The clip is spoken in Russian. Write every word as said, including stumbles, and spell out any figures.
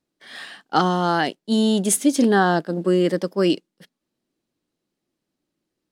А, и действительно, как бы это такой